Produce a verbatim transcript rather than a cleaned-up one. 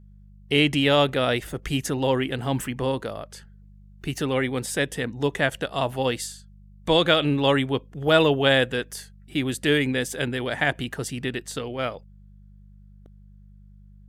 A D R guy for Peter Lorre and Humphrey Bogart. Peter Lorre once said to him, "Look after our voice." Bogart and Lorre were well aware that he was doing this, and they were happy because he did it so well.